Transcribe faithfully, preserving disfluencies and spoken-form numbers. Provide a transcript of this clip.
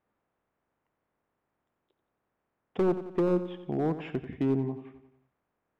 топ пять лучших фильмов